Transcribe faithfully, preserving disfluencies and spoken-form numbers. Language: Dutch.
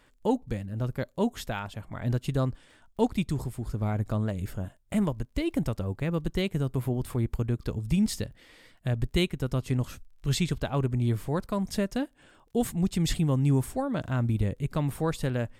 ook ben en dat ik er ook sta, zeg maar. En dat je dan ook die toegevoegde waarde kan leveren. En wat betekent dat ook? Hè? Wat betekent dat bijvoorbeeld voor je producten of diensten? Uh, betekent dat dat je nog precies op de oude manier voort kan zetten? Of moet je misschien wel nieuwe vormen aanbieden? Ik kan me voorstellen